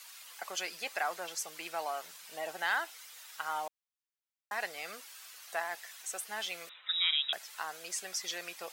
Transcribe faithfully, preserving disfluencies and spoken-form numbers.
akože je pravda, že som bývala nervná, ale starnem, tak sa snažím a myslím si, že mi to